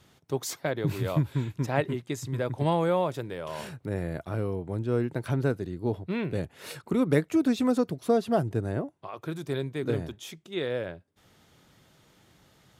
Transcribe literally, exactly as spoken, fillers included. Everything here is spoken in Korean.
독서하려고요. 잘 읽겠습니다. 고마워요 하셨네요. 네, 아유 먼저 일단 감사드리고, 음. 네 그리고 맥주 드시면서 독서하시면 안 되나요? 아 그래도 되는데 그럼 네. 또 취기에